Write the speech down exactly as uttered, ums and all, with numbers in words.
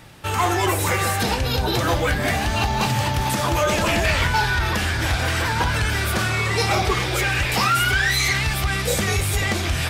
I'm gonna win it. I'm gonna win it. I'm gonna win it. I'm gonna win it.